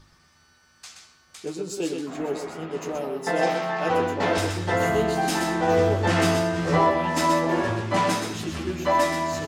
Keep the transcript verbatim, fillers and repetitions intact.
It doesn't say to rejoice in the trial itself, at the trial, but in the face of the trial. Persecution.